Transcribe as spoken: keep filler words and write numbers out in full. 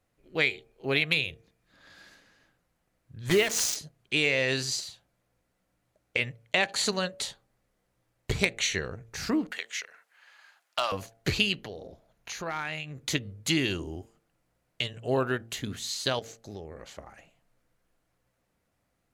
Wait, what do you mean? This is an excellent picture, true picture, of people trying to do in order to self-glorify.